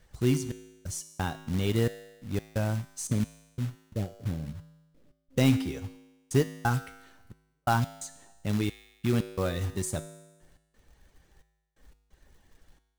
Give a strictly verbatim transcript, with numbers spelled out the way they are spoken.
please visit us at native yoga center dot com. Thank you. Sit back, relax, and we hope you enjoy this episode.